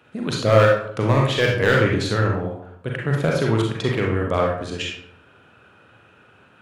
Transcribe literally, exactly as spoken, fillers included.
It was dark, the long shed barely discernible, but the professor was particular about our position.